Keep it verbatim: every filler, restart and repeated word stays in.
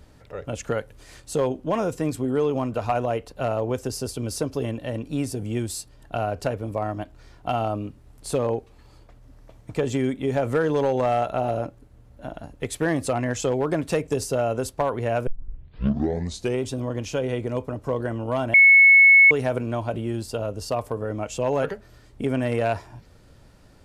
Right. That's correct. So one of the things we really wanted to highlight uh, with the system is simply an, an ease of use uh, type environment. Um, so because you, you have very little uh, uh, uh, experience on here, so we're going to take this, uh, this part we have on the stage, and we're going to show you how you can open a program and run it. Really haven't know how to use uh, the software very much, so I'll let okay. even a uh,